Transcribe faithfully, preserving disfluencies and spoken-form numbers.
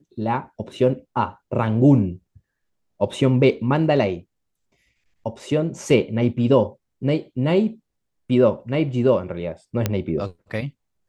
la opción A, Rangún. Opción B, Mandalay. Opción C, Naypyidaw. Nay, Naypyidaw, Naypyidaw en realidad, no es Naypyidaw. Ok.